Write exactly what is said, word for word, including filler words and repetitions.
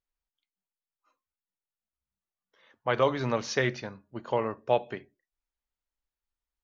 My dog is an Alsatian, we call her Poppy.